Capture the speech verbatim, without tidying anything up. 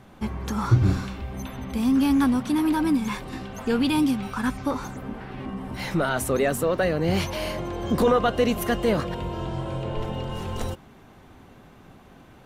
えっと電源が軒並みダメね。予備電源も空っぽ。まあそりゃそうだよね。このバッテリー使ってよ。